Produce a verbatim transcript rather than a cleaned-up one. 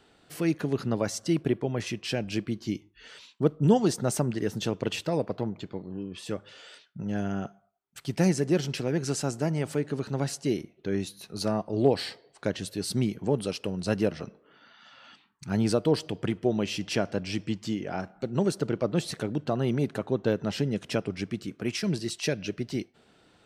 фейковых новостей при помощи чат джи пи ти. Вот новость, на самом деле, я сначала прочитал, а потом, типа, все. В Китае задержан человек за создание фейковых новостей, то есть за ложь в качестве СМИ. Вот за что он задержан. А не за то, что при помощи чата джи пи ти. А новость-то преподносится, как будто она имеет какое-то отношение к чату джи пи ти. Причем здесь чат джи пи ти?